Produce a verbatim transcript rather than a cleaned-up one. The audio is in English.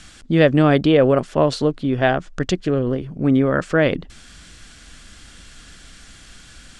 You have no idea what a false look you have, particularly when you are afraid.